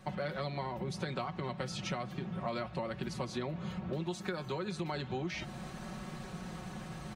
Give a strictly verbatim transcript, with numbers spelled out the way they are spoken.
Era uma, um stand-up, uma peça de teatro aleatória que eles faziam. Um dos criadores do Maribush